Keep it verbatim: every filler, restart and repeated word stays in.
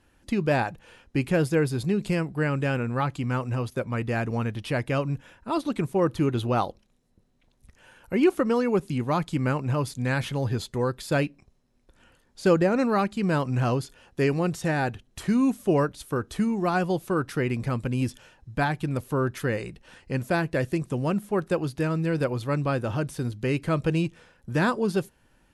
Too bad, because there's this new campground down in Rocky Mountain House that my dad wanted to check out, and I was looking forward to it as well. Are you familiar with the Rocky Mountain House National Historic Site? So down in Rocky Mountain House, they once had two forts for two rival fur trading companies back in the fur trade. In fact, I think the one fort that was down there that was run by the Hudson's Bay Company, that was a